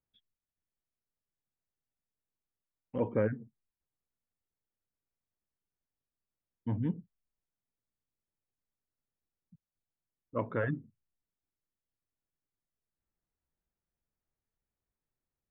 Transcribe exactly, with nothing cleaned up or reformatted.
Ok. Uhum. Ok.